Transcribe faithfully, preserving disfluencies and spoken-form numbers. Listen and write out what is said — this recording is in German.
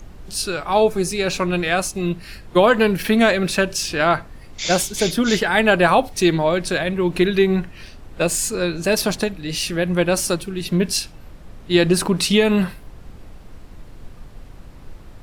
auf. Ich sehe ja schon den ersten goldenen Finger im Chat. Ja, das ist natürlich einer der Hauptthemen heute. Andrew Gilding. Das äh, selbstverständlich werden wir das natürlich mit ihr diskutieren.